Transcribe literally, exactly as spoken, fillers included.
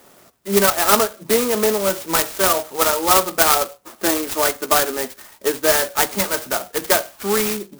you know, I'm a, being a minimalist myself, what I love about things like the Vitamix is that I can't mess it up. It's got three